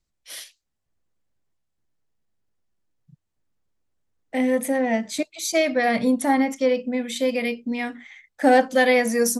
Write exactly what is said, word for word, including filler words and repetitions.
Evet, evet. Çünkü şey böyle internet gerekmiyor, bir şey gerekmiyor. Kağıtlara yazıyorsun